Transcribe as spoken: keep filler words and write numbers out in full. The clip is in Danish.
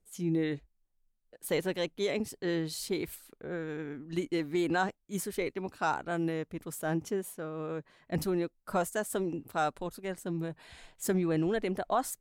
sine stats- og regeringschef øh, venner i Socialdemokraterne, Pedro Sanchez og Antonio Costa som, fra Portugal, som, som jo er nogle af dem, der også